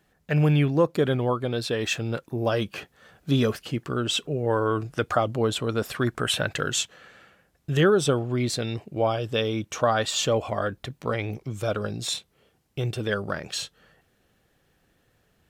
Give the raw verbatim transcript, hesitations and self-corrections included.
And when you look at an organization like the Oath Keepers or the Proud Boys or the Three Percenters, there is a reason why they try so hard to bring veterans into their ranks.